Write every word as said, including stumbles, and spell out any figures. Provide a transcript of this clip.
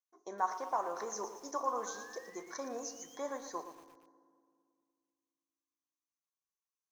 est marqué par le réseau hydrologique des prémices du Péruseau.